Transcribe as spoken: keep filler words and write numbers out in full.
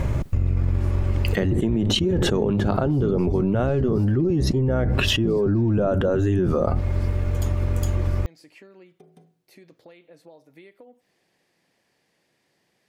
Er imitierte unter anderem Ronaldo und Luis Inácio Lula da Silva. Securely to the plate as well as the vehicle.